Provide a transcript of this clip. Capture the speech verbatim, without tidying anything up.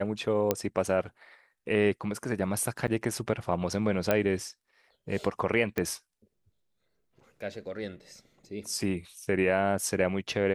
mucho, sí, pasar, eh, ¿cómo es que se llama esta calle que es súper famosa en Buenos Aires? Eh, por Corrientes. Calle Corrientes, sí. Sí, sería, sería muy chévere